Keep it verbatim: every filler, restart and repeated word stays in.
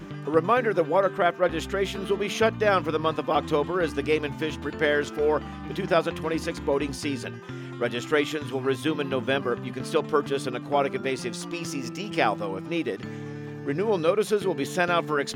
A reminder that watercraft registrations will be shut down for the month of October as the Game and Fish prepares for the two thousand twenty-six boating season. Registrations will resume in November. You can still purchase an aquatic invasive species decal, though, if needed. Renewal notices will be sent out for